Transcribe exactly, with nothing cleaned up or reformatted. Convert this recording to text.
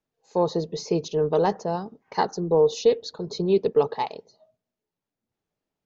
Forces besieged in Valletta, Captain Ball's ships continued the blockade.